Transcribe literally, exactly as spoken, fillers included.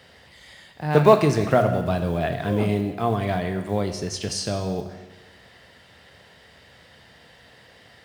Um, the book is incredible, by the way. I mean, oh my God, your voice is just so...